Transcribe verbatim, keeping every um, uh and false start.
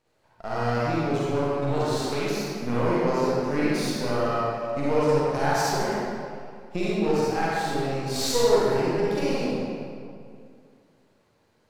Uh, he was one, he was a priest. No, he wasn't a priest. Uh, he wasn't a pastor. He was actually serving the king.